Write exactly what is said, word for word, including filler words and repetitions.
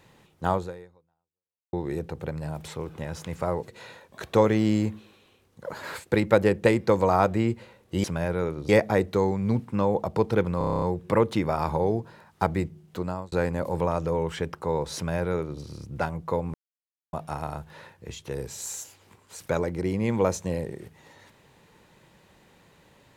naozaj jeho je to pre mňa absolútne jasný faul, ktorý v prípade tejto vlády Smer je aj tou nutnou a potrebnou protiváhou, aby tu naozaj neovládol všetko Smer s Dankom a ešte s, s Pellegrinim. Vlastne